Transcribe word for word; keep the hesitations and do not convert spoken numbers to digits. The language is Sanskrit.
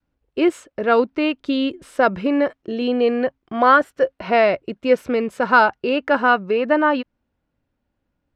इस् रौते की सभिन् लिनिन् मास्त् है इत्यस्मिन् सः एकः वेदनायुक्तः